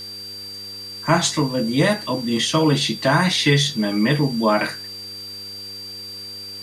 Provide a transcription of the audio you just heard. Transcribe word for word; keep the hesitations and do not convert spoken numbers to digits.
Hasto wat heard op dyn sollisitaasjes mei Middelboarch?